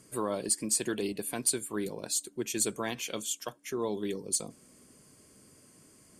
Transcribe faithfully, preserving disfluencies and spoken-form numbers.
Evora is considered a defensive realist, which is a branch of structural realism.